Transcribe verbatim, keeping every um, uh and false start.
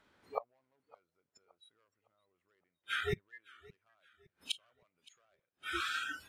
Juan Lopez that uh, Cigar Aficionado was rating. They rated it really high, so I wanted to try it.